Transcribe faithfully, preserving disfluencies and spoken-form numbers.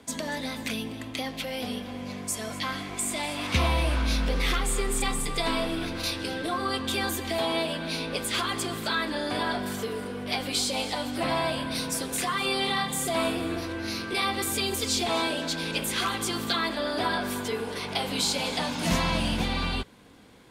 But I think they're pretty, so I say, hey, been high since yesterday. You know it kills the pain. It's hard to find a love through every shade of grey. So tired of the same, never seems to change. It's hard to find a love through every shade of grey.